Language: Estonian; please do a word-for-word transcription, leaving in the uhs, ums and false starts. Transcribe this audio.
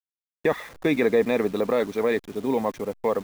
Jah, kõigile käib nervidele praeguse valitsuse tulumaksureform,